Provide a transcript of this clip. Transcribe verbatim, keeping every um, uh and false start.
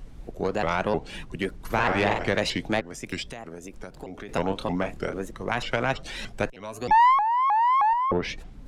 oldalról, hogy ők várják, keresik, megveszik és tervezik, tehát konkrétan otthon megtervezik a vásárlást. Tehát én azt gondolom,